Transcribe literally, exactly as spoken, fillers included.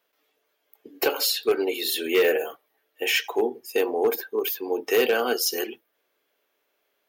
Ddeqs ur negezzu ara, acku tamurt ur tmudd ara azal.